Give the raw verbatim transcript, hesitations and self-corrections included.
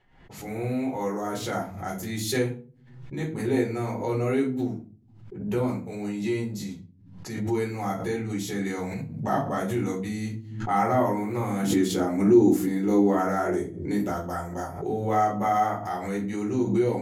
fún ọ̀rọ̀ àṣà àti iṣẹ́ nípìnlẹ̀ náà. Ọ̀nàrẹ́bù Don Onyenji ti bu ẹnu àtẹ́ lu ìṣẹ̀lẹ̀ ọ̀hún, pàápàá jùlọ bí ará ọ̀run náà ṣe ṣàmúlò òfin lọ́wọ́ ara rẹ̀ níta gbangba. Ó wá bá àwọn ẹbí olóògbé ọ̀hún